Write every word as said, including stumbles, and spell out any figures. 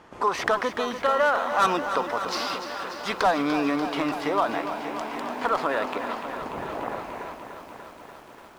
こう仕掛けていたらアムッとポチ。次回人間に転生はない。ただそれだけ。